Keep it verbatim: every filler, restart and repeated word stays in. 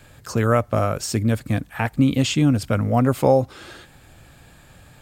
clear up a significant acne issue, and it's been wonderful.